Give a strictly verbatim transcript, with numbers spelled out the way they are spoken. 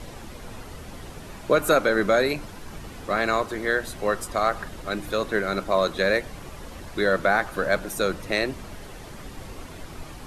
What's up, everybody? Ryan Alter here, Sports Talk, unfiltered, unapologetic. We are back for episode ten.